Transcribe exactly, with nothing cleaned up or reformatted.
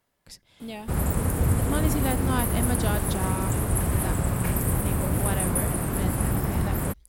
Yeah. Et mä olin silleen, että no, et en mä judgea, että niinku whatever.